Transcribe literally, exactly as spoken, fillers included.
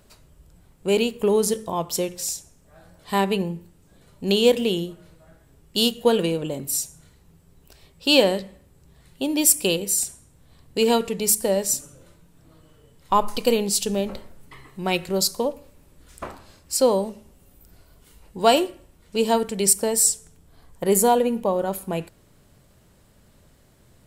very close objects having nearly equal wavelengths. Here, in this case, we have to discuss optical instrument, microscope. So, why we have to discuss resolving power of microscope?